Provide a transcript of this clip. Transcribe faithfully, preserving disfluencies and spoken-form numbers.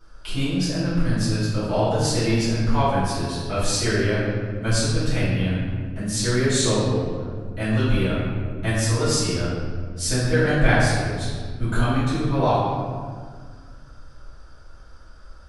Kings and the princes of all the cities and provinces of Syria, Mesopotamia, and Syria Sobal, and Libya, and Cilicia, sent their ambassadors, who come into Halab,